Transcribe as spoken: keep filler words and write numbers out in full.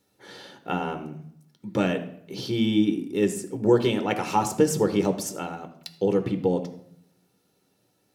Um, but he is working at like a hospice where he helps uh, older people